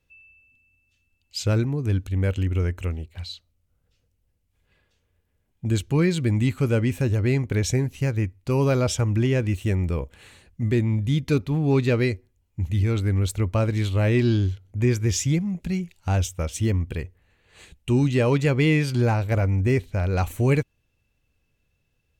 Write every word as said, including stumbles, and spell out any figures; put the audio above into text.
Salmo del primer libro de Crónicas. Después bendijo David a Yahvé en presencia de toda la asamblea, diciendo: Bendito tú, oh Yahvé, Dios de nuestro Padre Israel, desde siempre hasta siempre. Tuya, oh Yahvé, es la grandeza, la fuerza